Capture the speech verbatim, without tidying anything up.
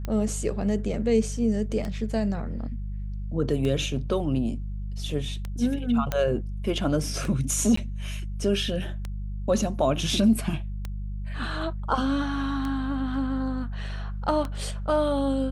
呃喜欢的点、被吸引的点是在哪儿呢？我的原始动力是是非常嗯。的非常的俗气，就是我想保持身材。啊啊啊！